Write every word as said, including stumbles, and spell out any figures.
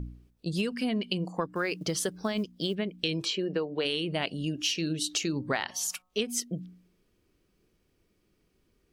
You can incorporate discipline even into the way that you choose to rest. It's